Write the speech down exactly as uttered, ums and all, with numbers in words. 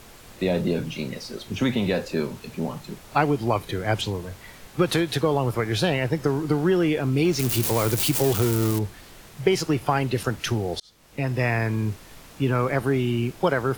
the idea of geniuses, which we can get to if you want to. I would love to, absolutely. But to, to go along with what you're saying, I think the the really amazing people are the people who basically find different tools, and then, you know, every, whatever,